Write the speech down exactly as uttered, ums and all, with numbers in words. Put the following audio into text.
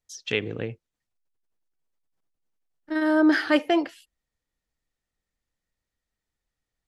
Jamie Lee? Um, I think